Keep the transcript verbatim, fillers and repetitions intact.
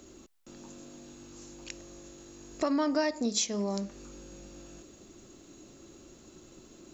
помогать ничего